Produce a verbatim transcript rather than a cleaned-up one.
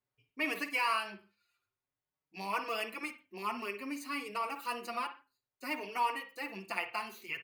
ไม่เหมือนสักอย่างหมอนเหมือนก็ไม่หมอนเหมือนก็ไม่ใช่นอนแล้วคันชะมัดจะให้ผมนอนเนี่ยจะให้ผมจ่ายตังค์เสีย